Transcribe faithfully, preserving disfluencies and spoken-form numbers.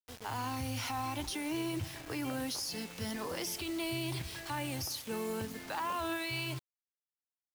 I had a dream, we were sipping whiskey neat, highest floor of the Bowery.